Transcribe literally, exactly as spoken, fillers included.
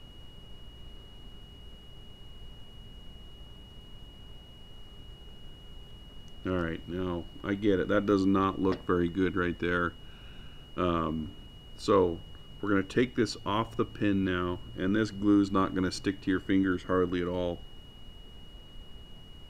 Alright, now I get it. That does not look very good right there. Um, so we're going to take this off the pin now, and this glue is not going to stick to your fingers hardly at all.